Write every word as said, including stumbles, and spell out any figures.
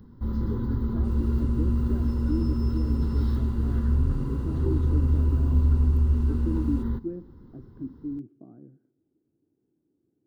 It's going to be swift as consuming fire.